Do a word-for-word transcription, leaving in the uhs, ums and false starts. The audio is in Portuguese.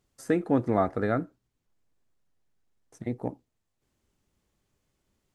Sem conto lá, tá ligado? Sem conto.